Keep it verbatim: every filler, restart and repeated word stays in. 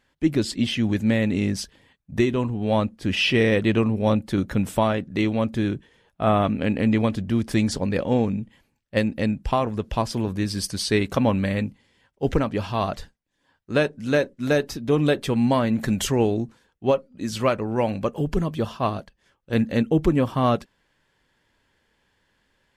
biggest issue with men is they don't want to share, they don't want to confide, they want to, um, and, and they want to do things on their own. And and part of the puzzle of this is to say, come on, man, open up your heart. Let let let don't let your mind control what is right or wrong, but open up your heart and, and open your heart